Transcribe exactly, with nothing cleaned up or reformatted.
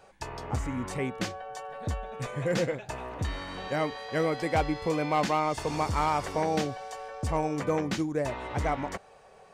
I see you taping. Y'all gonna think I be pulling my rhymes from my iPhone. Tone, don't do that. I got my